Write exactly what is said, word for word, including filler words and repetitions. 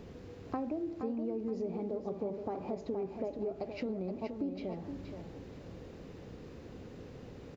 I don't think your user handle or profile has to reflect your actual name or picture.